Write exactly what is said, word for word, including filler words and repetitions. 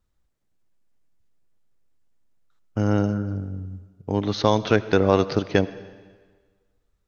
Ha, orada soundtrackleri aratırken